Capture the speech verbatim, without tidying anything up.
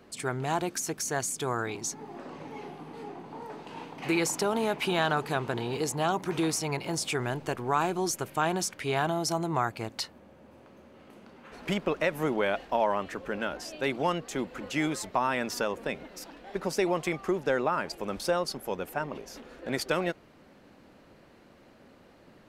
Dramatic success stories. The Estonia Piano Company is now producing an instrument that rivals the finest pianos on the market. People everywhere are entrepreneurs. They want to produce, buy and sell things because they want to improve their lives for themselves and for their families. And Estonia